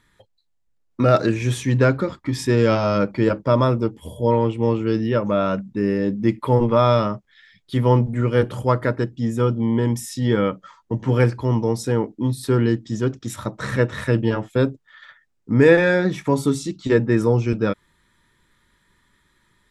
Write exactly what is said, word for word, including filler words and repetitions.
Bah, je suis d'accord que c'est euh, qu'il y a pas mal de prolongements, je veux dire, bah, des, des combats qui vont durer trois quatre épisodes, même si euh, on pourrait le condenser en une seule épisode qui sera très très bien fait. Mais je pense aussi qu'il y a des enjeux derrière.